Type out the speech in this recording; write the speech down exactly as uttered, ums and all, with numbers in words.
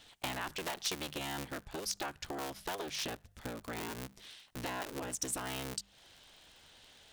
And after that, she began her postdoctoral fellowship program that was designed